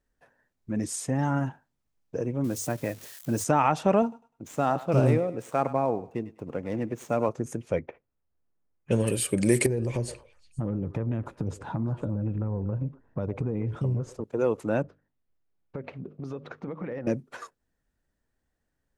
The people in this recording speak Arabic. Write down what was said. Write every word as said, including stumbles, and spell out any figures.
من الساعة تقريبا من الساعة كام؟ من الساعة عشرة، من الساعة عشرة امم. أيوة للساعة أربعة وتلت، راجعين البيت الساعة أربعة وتلت الفجر. يا نهار اسود، ليه كده؟ إيه اللي حصل؟ أقول لك يا ابني، أنا كنت بستحمى في أمان الله والله. بعد كده إيه، امم. خلصت وكده وطلعت. فاكر بالظبط كنت باكل عنب.